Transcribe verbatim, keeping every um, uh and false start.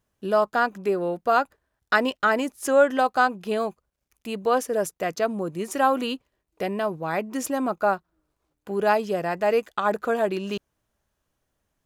लोकांक देंवोवपाक आनी आनी चड लोकांक घेवंक ती बस रस्त्याच्या मदींच रावली तेन्ना वायट दिसलें म्हाका. पुराय येरादारेक आडखळ हाडिल्ली.